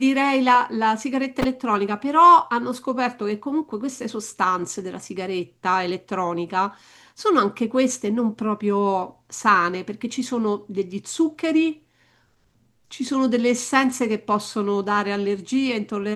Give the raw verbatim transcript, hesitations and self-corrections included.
direi la, la sigaretta elettronica, però hanno scoperto che comunque queste sostanze della sigaretta elettronica sono anche queste non proprio sane, perché ci sono degli zuccheri, ci sono delle essenze che possono dare allergie,